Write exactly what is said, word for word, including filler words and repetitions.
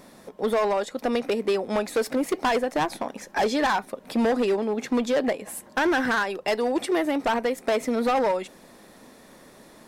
O zoológico também perdeu uma de suas principais atrações, a girafa, que morreu no último dia dez. Ana Raio era o último exemplar da espécie no zoológico.